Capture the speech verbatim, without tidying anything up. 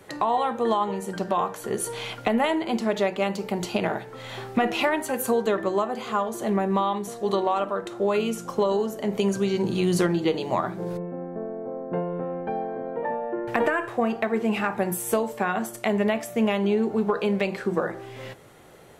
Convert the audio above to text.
all our belongings into boxes and then into a gigantic container. My parents had sold their beloved house and my mom sold a lot of our toys, clothes, and things we didn't use or need anymore. At that point, everything happened so fast, and the next thing I knew, we were in Vancouver.